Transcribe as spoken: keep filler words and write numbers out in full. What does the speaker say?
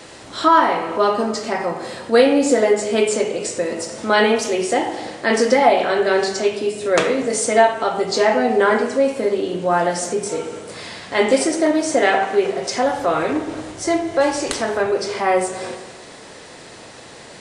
Hi, welcome to Cackle. We're New Zealand's headset experts. My name's Lisa, and today I'm going to take you through the setup of the Jabra ninety-three thirty E wireless headset. And this is going to be set up with a telephone, so basic telephone which has